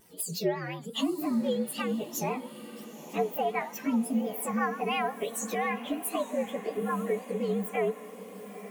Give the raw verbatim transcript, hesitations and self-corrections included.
It's dry, depends on the temperature. I'd say about twenty minutes to half an hour for it to dry. It can take a little bit longer if the room's very